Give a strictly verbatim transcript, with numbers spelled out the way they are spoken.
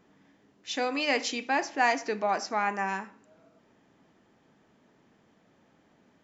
show me the cheapest flights to Botswana